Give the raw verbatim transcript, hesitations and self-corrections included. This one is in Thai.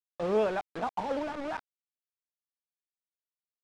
เออแล้วแล้วอ๋อรู้แล้วรู้แล้ว